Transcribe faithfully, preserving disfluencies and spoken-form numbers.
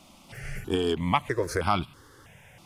Eh, más que concejal,